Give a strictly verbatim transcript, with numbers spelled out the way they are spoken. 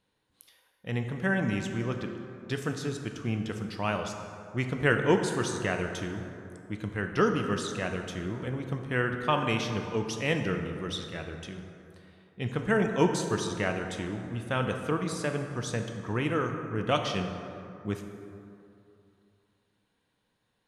And in comparing these, we looked at differences between different trials. We compared Oaks versus Gather two, we compared Derby versus Gather two, and we compared a combination of Oaks and Derby versus Gather two. In comparing Oaks versus Gather two, we found a thirty-seven percent greater reduction with